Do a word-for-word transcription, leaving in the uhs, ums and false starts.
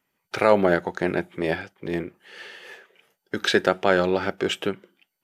traumaja kokeneet miehet, niin yksi tapa, jolla he pystyvät